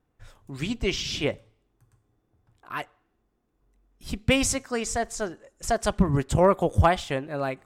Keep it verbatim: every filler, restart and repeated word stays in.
Read this shit. I. He basically sets a sets up a rhetorical question and like,